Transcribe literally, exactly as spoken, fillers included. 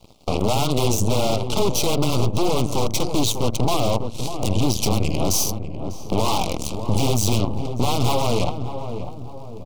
Ron is the co-chairman of the board for Trippies for Tomorrow, and he's joining us live via Zoom. Ron, how are you?